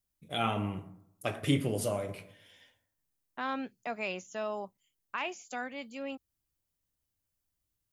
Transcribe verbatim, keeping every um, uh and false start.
um, like people zoing? Um, okay, so I started doing